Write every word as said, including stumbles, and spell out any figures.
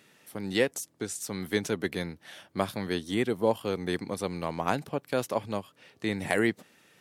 Von jetzt bis zum Winterbeginn machen wir jede Woche neben unserem normalen Podcast auch noch den Harry